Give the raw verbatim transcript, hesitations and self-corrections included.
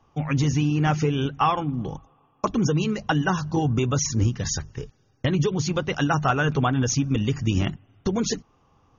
मुअजिज़ीना fill अर्द, और तुम जमीन में अल्लाह को बेबस नहीं कर सकते। यानी जो मुसीबतें अल्लाह ताला ने तुम्हारे नसीब में लिख दी हैं तुम उनसे